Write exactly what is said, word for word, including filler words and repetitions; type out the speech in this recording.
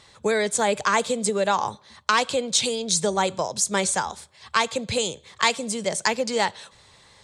where it's like, I can do it all. I can change the light bulbs myself. I can paint. I can do this. I can do that.